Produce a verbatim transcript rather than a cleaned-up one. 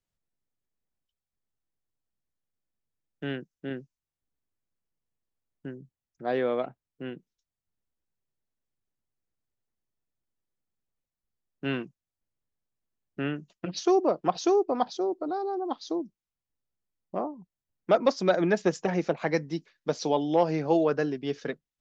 مم. مم. مم. ايوه بقى. مم. مم. مم. محسوبة محسوبة محسوبة، لا لا لا محسوبة. اه. ما- بص، ما الناس تستحي في الحاجات دي، بس والله هو ده اللي بيفرق.